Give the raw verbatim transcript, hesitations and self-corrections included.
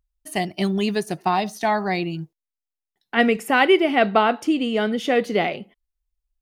and leave us a five-star rating. I'm excited to have Bob T D on the show today.